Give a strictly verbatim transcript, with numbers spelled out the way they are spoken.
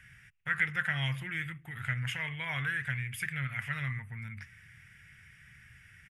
فاكر ده كان على طول يجيب كو- كان ما شاء الله عليه، كان يمسكنا من قفانا لما كنا